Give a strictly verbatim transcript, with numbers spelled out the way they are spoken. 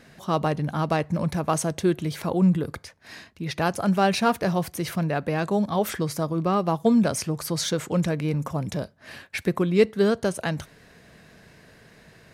bei den Arbeiten unter Wasser tödlich verunglückt. Die Staatsanwaltschaft erhofft sich von der Bergung Aufschluss darüber, warum das Luxusschiff untergehen konnte. Spekuliert wird, dass ein